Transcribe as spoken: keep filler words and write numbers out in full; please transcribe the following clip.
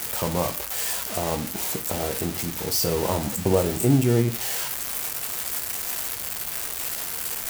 come up um, uh, in people. So um, blood and injury.